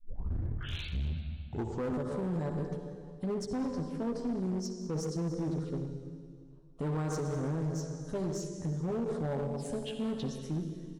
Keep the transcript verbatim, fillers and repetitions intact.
Before the full habit, and in spite of forty years, was still beautiful. There was in her eyes, face, and whole form such majesty